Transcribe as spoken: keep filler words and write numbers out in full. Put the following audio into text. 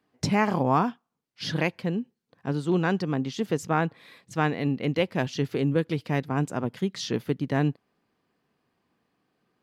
Terror, Schrecken. Also so nannte man die Schiffe. Es waren, es waren Entdeckerschiffe, in Wirklichkeit waren es aber Kriegsschiffe, die dann